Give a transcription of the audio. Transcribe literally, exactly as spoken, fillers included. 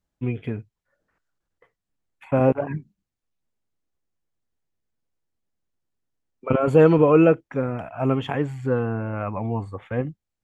من كده. فده، ما انا زي ما بقول لك، آه، انا مش عايز آه، ابقى موظف، فاهم؟